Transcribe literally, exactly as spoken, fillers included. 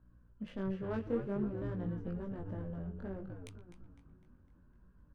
mushanju wategamu munana nizinga n'ataano na mukaaga.